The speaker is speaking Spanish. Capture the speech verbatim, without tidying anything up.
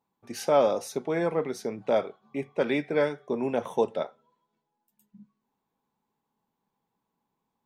se puede representar esta letra con una J.